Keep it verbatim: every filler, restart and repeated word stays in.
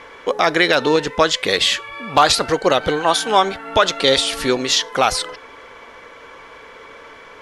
agregador de podcast. Basta procurar pelo nosso nome, Podcast Filmes Clássicos.